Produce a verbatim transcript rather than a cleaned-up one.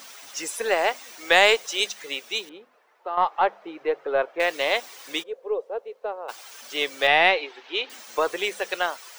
जिसले मैं ये चीज खरीदी ही तां हट्टी दे क्लर्क ने मिगी भरोसा दिता हा जे मैं इसगी बदली सकना।